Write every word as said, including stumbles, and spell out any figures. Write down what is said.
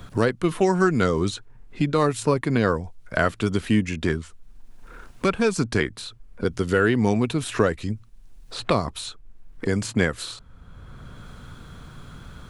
Right before her nose, he darts like an arrow after the fugitive, but hesitates at the very moment of striking, stops, and sniffs.